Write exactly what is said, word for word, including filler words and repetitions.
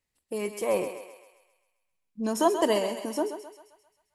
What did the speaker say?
Eh, che, no son tres, no son